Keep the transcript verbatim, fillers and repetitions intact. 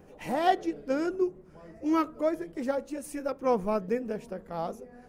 reeditando uma coisa que já tinha sido aprovada dentro desta casa,